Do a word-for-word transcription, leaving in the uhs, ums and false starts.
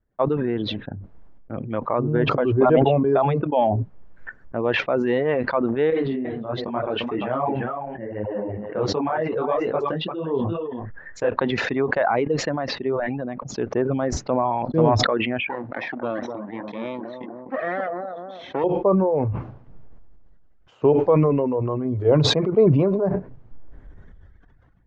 Caldo verde, cara. Meu meu caldo Hum, verde caldo verde é bom particularmente tá mesmo, hein? muito bom. Eu gosto de fazer caldo verde, gosto de tomar caldo de feijão. É, eu sou mais, eu gosto bastante do essa época de frio, que aí deve ser mais frio ainda, né, com certeza, mas tomar, um- tomar Sim, umas caldinhas acho, acho bom, assim, vinho quente. sopa no, sopa no, no, no, no inverno sempre bem-vindo, né?